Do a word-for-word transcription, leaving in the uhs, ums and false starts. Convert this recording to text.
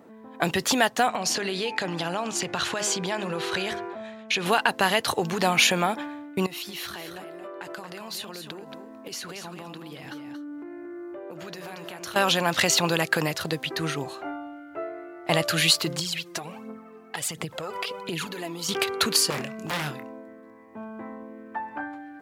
Un petit matin ensoleillé comme l'Irlande sait parfois si bien nous l'offrir, je vois apparaître au bout d'un chemin une fille frêle, accordéon sur le dos et sourire en bandoulière. Au bout de vingt-quatre heures, j'ai l'impression de la connaître depuis toujours. Elle a tout juste dix-huit ans, à cette époque, et joue de la musique toute seule, dans la rue.